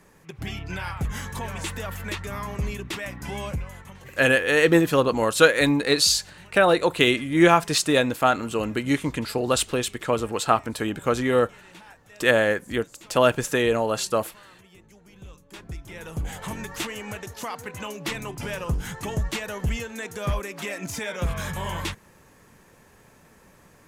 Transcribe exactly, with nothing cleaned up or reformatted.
The beat knock. Call me Steph, nigga, I don't need a backboard. And it, it made it feel a bit more. So, and it's kind of like, okay, you have to stay in the Phantom Zone, but you can control this place because of what's happened to you, because of your uh, your telepathy and all this stuff. I'm the cream of the crop, it don't get no better. Go get a real nigga, oh, they getting cheddar. Uh.